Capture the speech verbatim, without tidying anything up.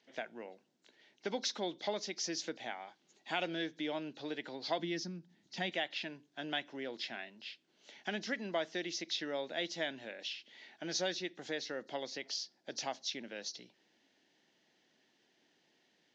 that rule. The book's called Politics is for Power: How to Move Beyond Political Hobbyism, Take Action and Make Real Change. And it's written by thirty-six-year-old Eitan Hersh, an associate professor of politics at Tufts University.